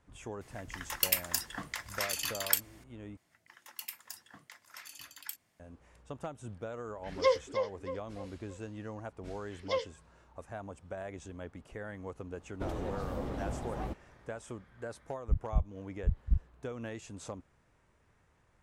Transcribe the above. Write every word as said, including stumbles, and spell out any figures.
short attention span, but um, you know, you, and sometimes it's better almost to start with a young one, because then you don't have to worry as much as of how much baggage they might be carrying with them that you're not aware of. And that's what that's what that's part of the problem when we get donations. Some